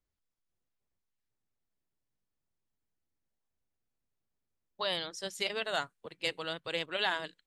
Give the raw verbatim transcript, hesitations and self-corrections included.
Bueno, eso sí es verdad, porque por, lo- por ejemplo la,